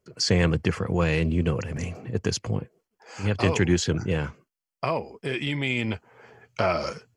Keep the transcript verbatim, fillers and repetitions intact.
Sam a different way, and you know what I mean at this point. You have to oh. introduce him. Yeah. Oh, you mean uh,